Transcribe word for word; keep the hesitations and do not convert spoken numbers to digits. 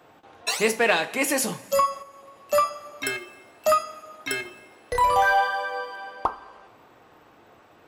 Espera, ¿qué es eso?